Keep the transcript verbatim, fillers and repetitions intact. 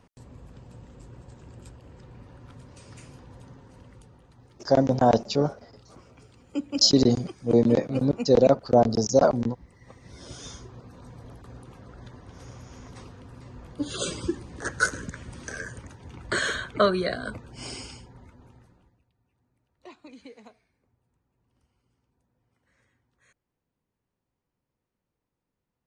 Kandi ntacyo kiri mu bimutera kurangiza Oh yeah. Oh yeah.